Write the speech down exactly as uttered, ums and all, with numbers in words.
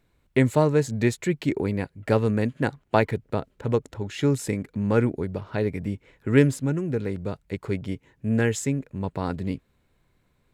Imphal west ꯗꯤꯁꯇ꯭ꯔꯤꯛꯀꯤ ꯑꯣꯏꯅ ꯒꯚꯔꯟꯃꯦꯟꯠꯅ ꯄꯥꯏꯈꯠꯄ ꯊꯕꯛ ꯊꯧꯁꯤꯜꯁꯤꯡ ꯃꯔꯨꯑꯣꯏꯕ ꯍꯥꯏꯔꯒꯗꯤ ꯔꯤꯝꯁ ꯃꯅꯨꯡꯗ ꯂꯩꯕ ꯑꯩꯈꯣꯏꯒꯤ ꯅꯔꯁꯤꯡ ꯃꯄꯥ ꯑꯗꯨꯅꯤ꯫